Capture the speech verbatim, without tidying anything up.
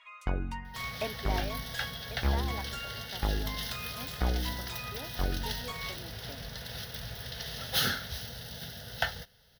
El plaer està a la comunicació més a la informació que pugui obtenir-se.